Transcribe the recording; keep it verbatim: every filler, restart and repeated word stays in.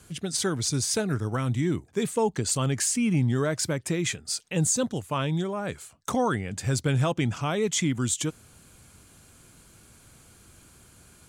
Management services centered around you. They focus on exceeding your expectations and simplifying your life. Corient has been helping high achievers just